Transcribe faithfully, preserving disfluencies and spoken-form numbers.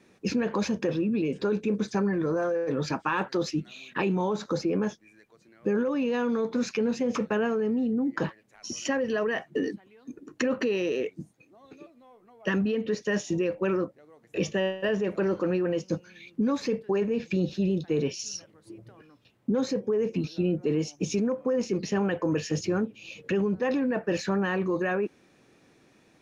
es una cosa terrible. Todo el tiempo estaban enlodados de los zapatos y hay moscos y demás. Pero luego llegaron otros que no se han separado de mí nunca. ¿Sabes, Laura? Creo que también tú estás de acuerdo, estarás de acuerdo conmigo en esto. No se puede fingir interés. No se puede fingir interés. Y si no puedes empezar una conversación, preguntarle a una persona algo grave